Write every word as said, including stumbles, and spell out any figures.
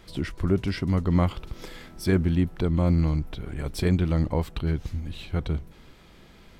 politisch immer gemacht. Sehr beliebt der Mann und jahrzehntelang auftreten. Ich hatte